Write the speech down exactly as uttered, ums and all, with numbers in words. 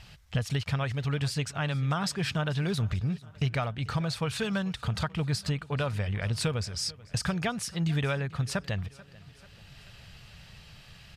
Letztlich kann euch Metrologistics eine maßgeschneiderte Lösung bieten, egal ob E-Commerce Fulfillment, Kontraktlogistik oder Value-Added Services. Es können ganz individuelle Konzepte entwickeln.